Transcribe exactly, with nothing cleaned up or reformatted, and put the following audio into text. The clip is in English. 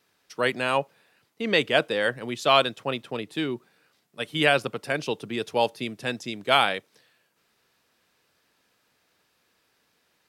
right now. He may get there, and we saw it in twenty twenty-two. Like, he has the potential to be a twelve-team, ten-team guy.